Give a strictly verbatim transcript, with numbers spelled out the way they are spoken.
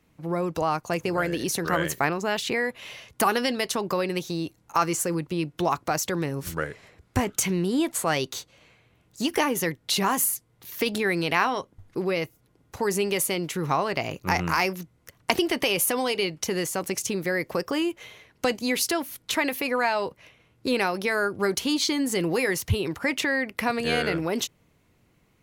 roadblock like they were right, in the Eastern right. Conference Finals last year. Donovan Mitchell going to the Heat obviously would be a blockbuster move. Right. But to me, it's like, you guys are just figuring it out with Porzingis and Jrue Holiday. Mm-hmm. I, I I think that they assimilated to the Celtics team very quickly, but you're still f- trying to figure out, you know, your rotations and where's Peyton Pritchard coming yeah. in and when. Sh-